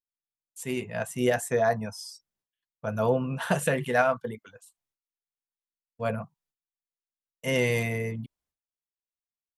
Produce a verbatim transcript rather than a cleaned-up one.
Sí, así hace años, cuando aún se alquilaban películas. Bueno, eh,